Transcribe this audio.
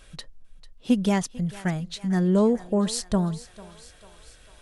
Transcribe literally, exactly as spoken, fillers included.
he gasped in French in a low, hoarse tone.